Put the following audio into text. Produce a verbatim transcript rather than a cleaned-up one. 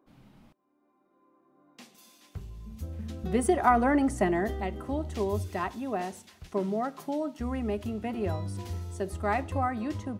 Visit our Learning Center at cool tools dot U S for more cool jewelry making videos. Subscribe to our YouTube